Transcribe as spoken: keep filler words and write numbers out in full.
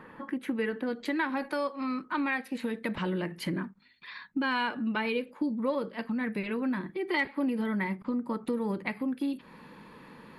কিছু বেরোতে হচ্ছে না, হয়তো উম, আমার আজকে শরীরটা ভালো লাগছে না, বা বাইরে খুব রোদ, এখন আর বেরোবো না, এই তো এখনই ধরো না, এখন কত রোদ, এখন কি